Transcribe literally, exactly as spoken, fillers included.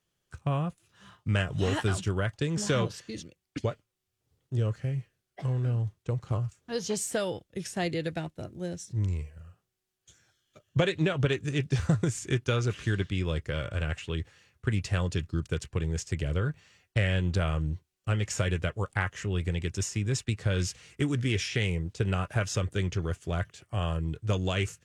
Cough. Matt Wolf yeah. is directing. Wow, so, excuse me. What? You okay? Oh, no. Don't cough. I was just so excited about that list. Yeah. But it no, but it it does it does appear to be like a, an actually pretty talented group that's putting this together, and um, I'm excited that we're actually going to get to see this, because it would be a shame to not have something to reflect on the life